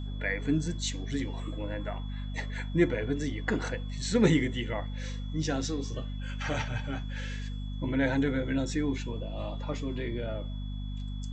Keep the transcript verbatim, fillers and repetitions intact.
百分之九十九恨共产党，那百分之一更恨，是这么一个地方，你想是不是？我们来看这篇文章最后说的啊，他说这个。